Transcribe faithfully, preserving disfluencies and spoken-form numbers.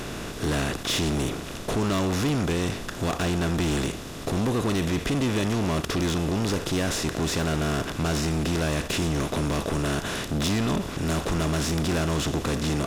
la chini. Kuna uvimbe wa aina mbili. Kumbuka kwenye vipindi vya nyuma tulizungumza kiasi kuhusiana na mazingira ya kinywa, kwamba kuna jino na kuna mazingira yanayozunguka jino